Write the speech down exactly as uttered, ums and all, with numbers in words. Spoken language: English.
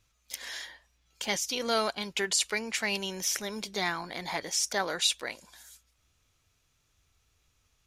Castillo entered spring training slimmed down and had a stellar spring.